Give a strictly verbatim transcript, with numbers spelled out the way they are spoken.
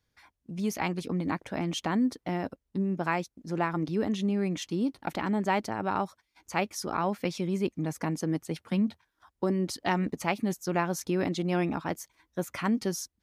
wie es eigentlich um den aktuellen Stand äh, im Bereich solarem Geoengineering steht. Auf der anderen Seite aber auch zeigst du auf, welche Risiken das Ganze mit sich bringt und ähm, bezeichnest solares Geoengineering auch als riskantes